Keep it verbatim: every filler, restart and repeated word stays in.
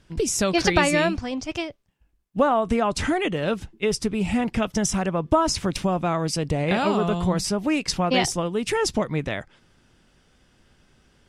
It'd be so crazy. You have crazy. to buy your own plane ticket? Well, the alternative is to be handcuffed inside of a bus for twelve hours a day oh. over the course of weeks while yeah. they slowly transport me there.